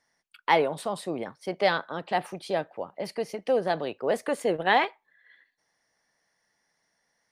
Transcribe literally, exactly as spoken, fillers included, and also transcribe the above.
Allez, on s'en souvient. C'était un un clafoutis à quoi? Est-ce que c'était aux abricots? Est-ce que c'est vrai?